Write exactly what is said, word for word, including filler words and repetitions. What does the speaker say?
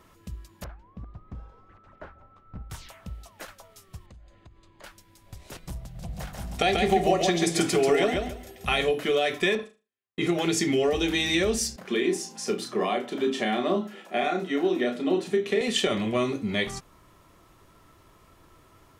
Thank, Thank you for watching, watching this tutorial. tutorial. I hope you liked it. If you want to see more of the videos, please subscribe to the channel and you will get a notification when next